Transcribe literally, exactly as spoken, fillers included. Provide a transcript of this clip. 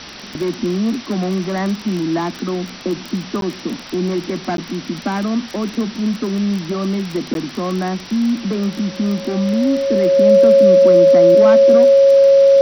definir como un gran simulacro exitoso en el que participaron ocho punto uno millones de personas y veinticinco mil trescientos cincuenta y cuatro